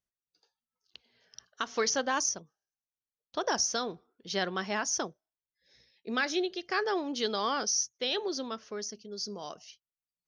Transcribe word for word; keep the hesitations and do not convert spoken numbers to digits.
A força da ação. Toda ação gera uma reação. Imagine que cada um de nós temos uma força que nos move.